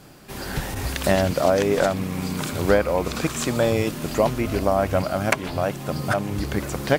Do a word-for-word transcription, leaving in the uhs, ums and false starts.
And I um, read all the pics you made, the drum beat you liked. I'm, I'm happy you liked them. Um, you picked some text.